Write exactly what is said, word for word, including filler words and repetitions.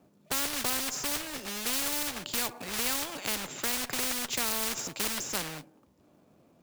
Tan Ban-sun, Liew Geok-leong and Franklin Charles Gimson.